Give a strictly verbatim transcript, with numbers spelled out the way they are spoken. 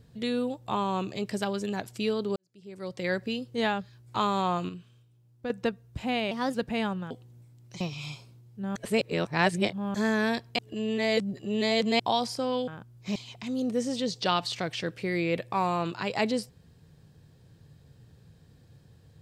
do, um, and because I was in that field, was behavioral therapy. Yeah. Um, but the pay, how's the pay on that? No. Uh, and also, I mean, this is just job structure, period. Um, I, I just